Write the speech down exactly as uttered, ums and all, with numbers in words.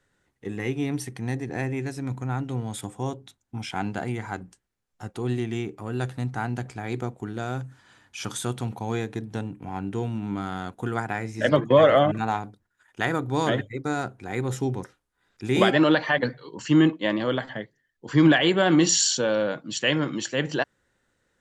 اللي هيجي يمسك النادي الاهلي لازم يكون عنده مواصفات مش عند اي حد. هتقولي ليه؟ اقول لك ان انت عندك لعيبه كلها شخصياتهم قويه جدا، وعندهم آه، كل واحد عايز لعيبه يثبت كبار، حاجه في اه. الملعب. لعيبه كبار، أيوة. لعيبه لعيبه سوبر. ليه؟ وبعدين اقول لك حاجه، وفي من يعني هقول لك حاجه، وفيهم لعيبه مش آه، مش لعيبه مش لعيبه